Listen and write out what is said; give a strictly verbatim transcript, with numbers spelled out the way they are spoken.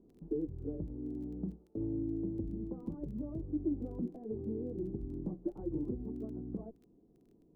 befreit. Die Wahrheit leuchtet im blauen L E D-Licht, was der Algorithmus sagt, es